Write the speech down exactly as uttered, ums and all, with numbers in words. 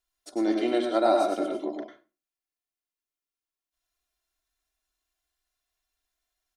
Ezkunekin ez gara azerretuko.